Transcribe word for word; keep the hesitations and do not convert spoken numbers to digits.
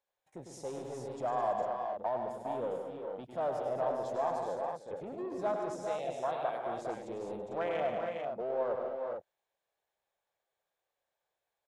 could save his job on the field because, and on this roster, if he loses out to Sam linebacker, you say Jalen Graham or